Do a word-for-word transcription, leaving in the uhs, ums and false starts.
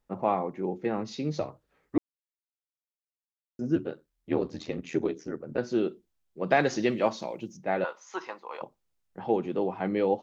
的话，我就非常欣赏。日本，因为我之前去过一次日本，但是我待的时间比较少，就只待了四天左右。然后我觉得我还没有